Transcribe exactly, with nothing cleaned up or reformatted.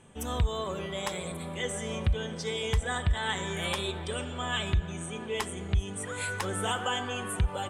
Don't mind izinto ezininzi, cause abaninzi